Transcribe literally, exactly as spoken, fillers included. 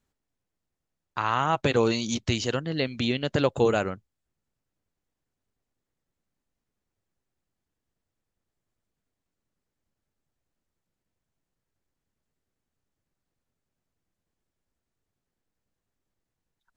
Ah, pero y y te hicieron el envío y no te lo cobraron.